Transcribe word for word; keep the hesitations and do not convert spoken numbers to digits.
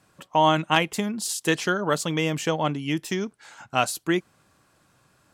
on iTunes, Stitcher, Wrestling Mayhem Show on the YouTube, uh, Spreak.